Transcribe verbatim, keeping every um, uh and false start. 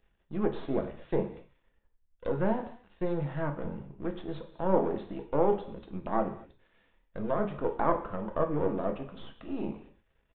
You would see, I think, that thing happen which is always the ultimate embodiment and logical outcome of your logical scheme.